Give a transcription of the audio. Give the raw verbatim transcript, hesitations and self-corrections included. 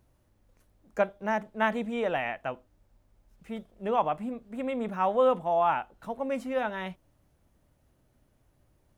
ก็หน้าหน้าที่พี่แหละแต่พี่นึกออกว่าพี่พี่ไม่มี power พออ่ะเขาก็ไม่เชื่อไง